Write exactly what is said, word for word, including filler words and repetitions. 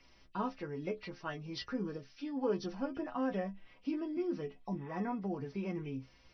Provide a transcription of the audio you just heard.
After electrifying his crew with a few words of hope and ardor, he maneuvered and ran on board of the enemy.